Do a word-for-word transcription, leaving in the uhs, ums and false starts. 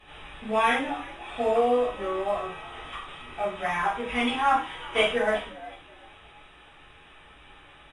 one whole roll of, of wrap, depending how thick your